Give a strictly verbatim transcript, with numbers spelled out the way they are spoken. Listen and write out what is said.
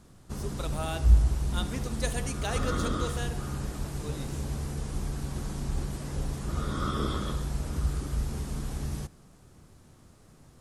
सुप्रभात, आम्ही तुमच्यासाठी काय करू शकतो सर? पोलीस.